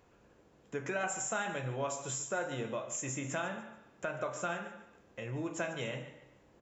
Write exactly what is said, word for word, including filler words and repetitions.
The class assignment was to study about C C Tan, Tan Tock San, and Wu Zhanyan.